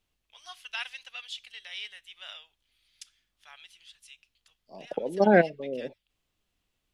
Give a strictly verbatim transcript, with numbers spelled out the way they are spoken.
والله افرض عارف انت بقى مشاكل العيلة دي بقى و... فعمتي مش هتيجي. طب ليه آه، يا عمتي، انا والله بحبك يعني. يعني.